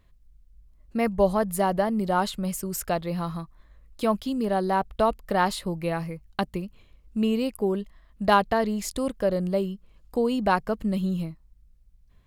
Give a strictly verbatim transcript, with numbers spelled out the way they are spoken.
ਮੈਂ ਬਹੁਤ ਜ਼ਿਆਦਾ ਨਿਰਾਸ਼ ਮਹਿਸੂਸ ਕਰ ਰਿਹਾ ਹਾਂ ਕਿਉਂਕਿ ਮੇਰਾ ਲੈਪਟਾਪ ਕਰੈਸ਼ ਹੋ ਗਿਆ ਹੈ ਅਤੇ ਮੇਰੇ ਕੋਲ ਡਾਟਾ ਰੀਸਟੋਰ ਕਰਨ ਲਈ ਕੋਈ ਬੈਕਅੱਪ ਨਹੀਂ ਹੈ।